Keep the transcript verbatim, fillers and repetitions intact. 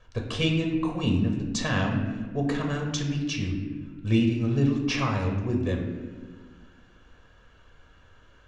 The king and queen of the town will come out to meet you, leading a little child with them.